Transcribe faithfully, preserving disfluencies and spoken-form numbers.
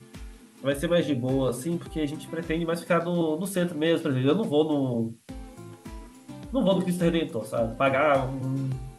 Vai ser mais de boa, assim, porque a gente pretende mais ficar no, no centro mesmo, por exemplo. Eu não vou no. Não vou no Cristo Redentor, sabe? Pagar um